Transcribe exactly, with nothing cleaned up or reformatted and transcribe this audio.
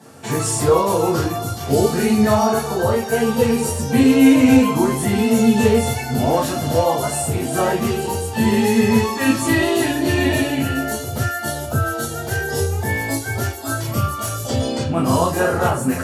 Веселый у гримерок лойка есть, бигуди есть, может волосы завить и петельник. Много разных